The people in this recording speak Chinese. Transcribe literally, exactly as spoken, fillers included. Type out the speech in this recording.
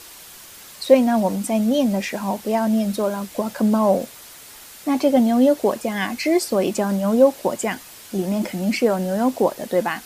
所以呢，我们在念的时候不要念作了 guacamole。那这个牛油果酱啊，之所以叫牛油果酱，里面肯定是有牛油果的，对吧？